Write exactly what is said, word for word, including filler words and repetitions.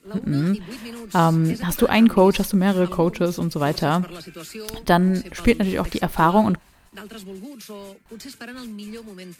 Mhm. Ähm, hast du einen Coach, hast du mehrere Coaches und so weiter, dann spielt natürlich auch die Erfahrung und